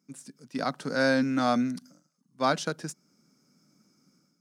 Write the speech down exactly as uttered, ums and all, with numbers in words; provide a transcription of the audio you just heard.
die aktuellen ähm, Wahlstatistiken